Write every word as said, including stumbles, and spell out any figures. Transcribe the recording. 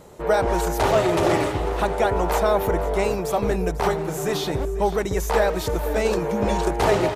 Rappers is playing with it. I got no time for the games, I'm in a great position. Already established the fame, you need to pay it.